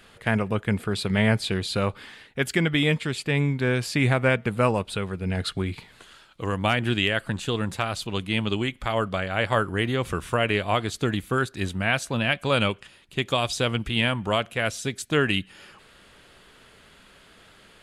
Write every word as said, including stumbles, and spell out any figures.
kind of looking for some answers. So it's going to be interesting to see how that develops over the next week. A reminder, the Akron Children's Hospital Game of the Week, powered by iHeartRadio for Friday, August thirty-first, is Massillon at Glen Oak. Kickoff seven p.m., broadcast six thirty.